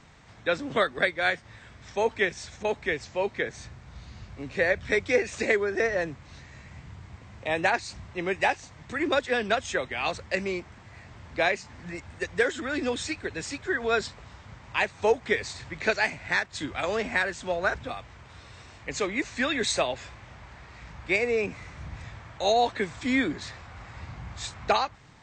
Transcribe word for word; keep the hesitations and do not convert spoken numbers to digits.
Doesn't work, right, guys? Focus, focus, focus. Okay, pick it, stay with it, and and that's I mean, that's pretty much in a nutshell, gals. I mean, guys, the, the, there's really no secret. The secret was I focused because I had to. I only had a small laptop, and so you feel yourself getting all confused. Stop